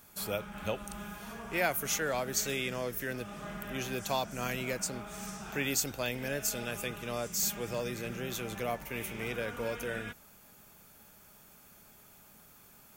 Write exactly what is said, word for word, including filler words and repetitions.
Does that help? Yeah, for sure. Obviously, you know, if you're in the usually the top nine, you get some pretty decent playing minutes, and I think, you know, that's with all these injuries, it was a good opportunity for me to go out there and